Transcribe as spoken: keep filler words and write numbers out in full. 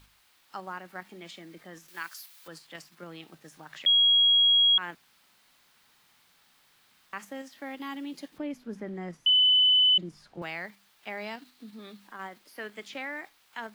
a lot of recognition because Knox was just brilliant with his lecture. Uh, classes for anatomy took place was in this square area. Mm-hmm. Uh, so the chair of